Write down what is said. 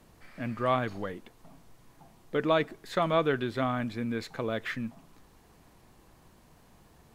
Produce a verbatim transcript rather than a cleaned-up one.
and drive weight. But like some other designs in this collection,